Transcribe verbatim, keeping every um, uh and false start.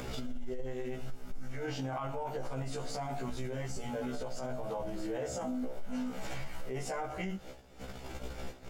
qui est lieu généralement quatre années sur cinq aux U S et une année sur cinq en dehors des U S. Et c'est un prix